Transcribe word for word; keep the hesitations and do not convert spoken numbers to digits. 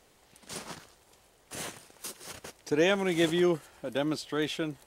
Today I'm going to give you a demonstration